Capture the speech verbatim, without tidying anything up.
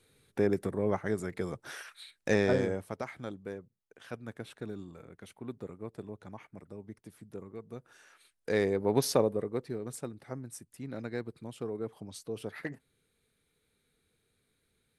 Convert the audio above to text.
التالت الرابع حاجة زي كده. ايوه. آه فتحنا الباب، خدنا كشكل ال- كشكول الدرجات اللي هو كان احمر ده وبيكتب فيه الدرجات ده. آه ببص على درجاتي، هو مثلا الامتحان من ستين انا جايب اتناشر وهو جايب خمستاشر حاجه.